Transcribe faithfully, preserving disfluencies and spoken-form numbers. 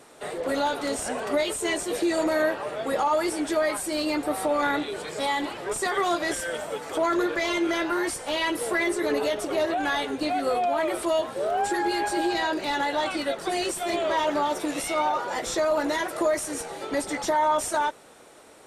We loved his great sense of humor. We always enjoyed seeing him perform. And several of his former band members and friends are going to get together tonight and give you a wonderful tribute to him. And I'd like you to please think about him all through the show. And that, of course, is Mister Charles Sock.